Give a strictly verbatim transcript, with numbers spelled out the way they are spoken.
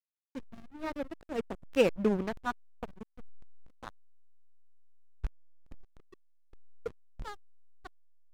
เนี่ยยังไม่เคยสังเกตดูนะคะ